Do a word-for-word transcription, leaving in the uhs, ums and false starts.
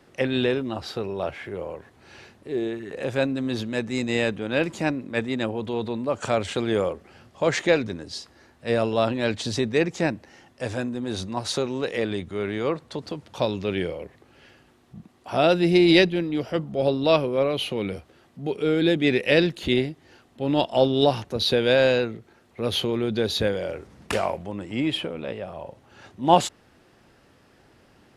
elleri nasırlaşıyor. Ee, Efendimiz Medine'ye dönerken Medine hududunda karşılıyor. Hoş geldiniz ey Allah'ın elçisi derken Efendimiz nasırlı eli görüyor, tutup kaldırıyor. Hâzihi yedün yuhibbuhallahu ve Resulü. Bu öyle bir el ki bunu Allah da sever, Resulü de sever. Ya bunu iyi söyle ya. Nasıl?